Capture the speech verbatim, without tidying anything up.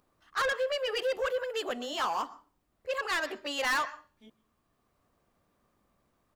เอาแล้วพี่ไม่มีวิธีพูดที่มันดีกว่านี้หรอพี่ทำงานมากี่ปีแล้ว